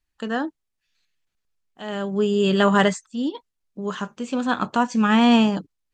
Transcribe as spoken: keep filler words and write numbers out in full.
كده. آه ولو هرستيه وحطيتي مثلا قطعتي معاه